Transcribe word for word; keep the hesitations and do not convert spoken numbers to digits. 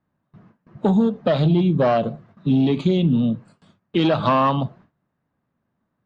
ਉਹ ਪਹਿਲੀ ਵਾਰ ਲਿਖੇ ਨੂੰ ਇਲਹਾਮ